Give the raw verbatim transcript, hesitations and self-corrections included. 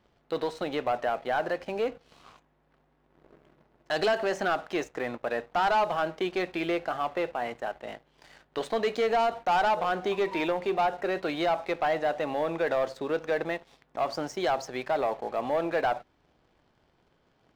तो दोस्तों ये बातें आप याद रखेंगे। अगला क्वेश्चन आपकी स्क्रीन पर है, तारा भांति के टीले कहां पे पाए जाते हैं? दोस्तों देखिएगा, तारा भांति के टीलों की बात करें तो ये आपके पाए जाते हैं मोहनगढ़ और सूरतगढ़ में। ऑप्शन सी आप सभी का लॉक होगा। मोहनगढ़ आप